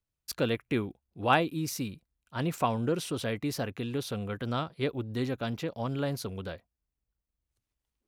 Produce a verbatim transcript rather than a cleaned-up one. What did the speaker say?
Collective, YEC. आनी founders society सारकिल्ल्यो संघटना हे उद्देजकांचे ऑनलायन समुदाय.